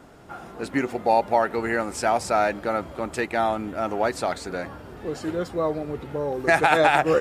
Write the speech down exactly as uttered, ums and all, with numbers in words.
this beautiful ballpark over here on the south side. Going to going to take on uh, the White Sox today. Well, see, that's why I went with the ball.